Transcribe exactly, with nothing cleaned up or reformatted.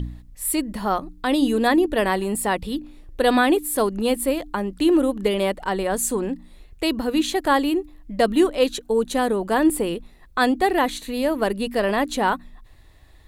सिद्ध आणि युनानी प्रणालींसाठी प्रमाणित संज्ञेचे अंतिम रूप देण्यात आले असून ते भविष्यकालीन डब्ल्यूएचओच्या रोगांचे आंतरराष्ट्रीय वर्गीकरणाच्या